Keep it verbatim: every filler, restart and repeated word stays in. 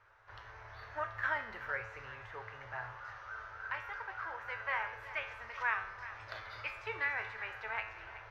What kind of racing are you talking about? I set up a course over there with stakes in the ground. It's too narrow to race directly,